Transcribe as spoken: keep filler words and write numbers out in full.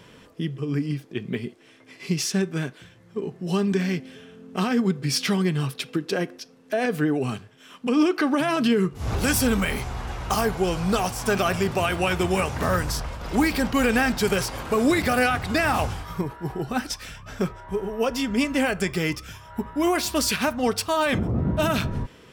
He believed in me. He said that one day I would be strong enough to protect everyone. But look around you! Listen to me! I will not stand idly by while the world burns. We can put an end to this, but we gotta act now! What? What do you mean they're at the gate? We were supposed to have more time! Uh,